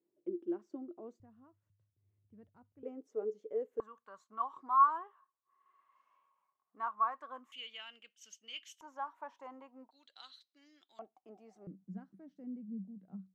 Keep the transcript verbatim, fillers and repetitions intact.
Entlassung aus der Haft. Die wird abgelehnt. zweitausendelf versucht das nochmal. Nach weiteren vier Jahren gibt es das nächste Sachverständigengutachten. Und in diesem Sachverständigengutachten